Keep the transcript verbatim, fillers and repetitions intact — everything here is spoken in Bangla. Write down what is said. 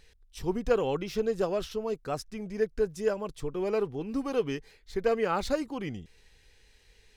ছবিটার অডিশনে যাওয়ার সময় কাস্টিং ডিরেক্টর যে আমার ছোটবেলার বন্ধু বেরোবে সেটা আমি আশাই করিনি!